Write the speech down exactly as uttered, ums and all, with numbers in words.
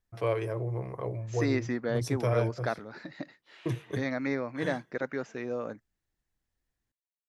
todavía un a un Sí, buen sí, pero hay que bu- cita de estos. rebuscarlo. Bien, amigo, mira, qué rápido se ha ido el